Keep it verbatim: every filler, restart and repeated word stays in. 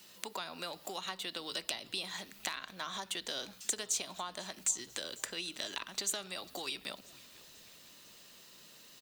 不管有没有过，他觉得我的改变很大，然后他觉得这个钱花得很值得，可以的啦，就算没有过也没有